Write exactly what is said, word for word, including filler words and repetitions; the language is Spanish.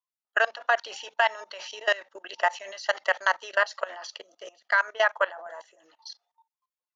Pronto participa en un tejido de publicaciones alternativas con las que intercambia colaboraciones.